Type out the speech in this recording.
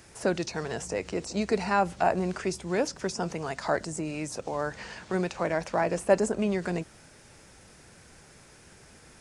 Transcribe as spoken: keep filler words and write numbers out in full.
So deterministic. It's, you could have uh, an increased risk for something like heart disease or rheumatoid arthritis. That doesn't mean you're going to